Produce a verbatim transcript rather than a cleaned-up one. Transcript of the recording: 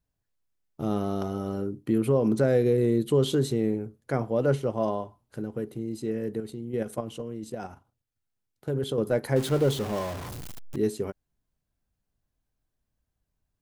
呃，比如说我们在做事情、干活的时候，可能会听一些流行音乐放松一下。特别是我在开车的时候，也喜欢。